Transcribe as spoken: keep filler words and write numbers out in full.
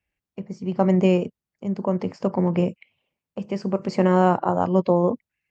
específicamente en tu contexto, como que estés súper presionada a darlo todo.